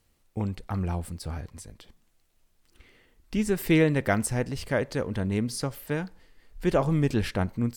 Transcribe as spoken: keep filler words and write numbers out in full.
und am Laufen zu halten sind. Diese fehlende Ganzheitlichkeit der Unternehmenssoftware wird auch im Mittelstand nun